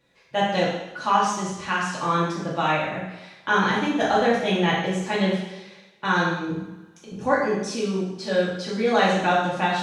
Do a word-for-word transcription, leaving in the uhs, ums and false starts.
that the cost is passed on to the buyer. Um, I think the other thing that is kind of um, important to, to, to realize about the fashion